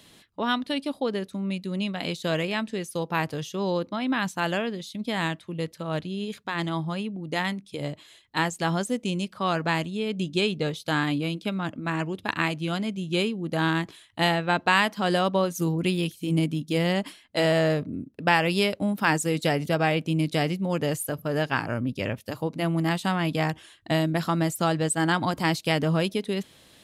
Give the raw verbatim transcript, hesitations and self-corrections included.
و همونطوری که خودتون میدونیم و اشاره‌ای هم توی صحبت‌ها شد، ما این مسئله رو داشتیم که در طول تاریخ بناهایی بودن که از لحاظ دینی کاربری دیگه‌ای داشتن یا اینکه مربوط به ادیان دیگه‌ای بودن و بعد حالا با ظهور یک دین دیگه برای اون فضای جدید و برای دین جدید مورد استفاده قرار می‌گرفته. خب نمونه‌ش هم اگر بخوام مثال بزنم، آتشکده هایی که توی